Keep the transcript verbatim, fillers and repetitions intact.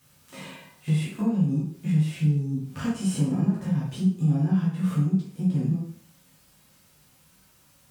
Je suis Aurélie, je suis praticienne en art-thérapie et en art radiophonique également.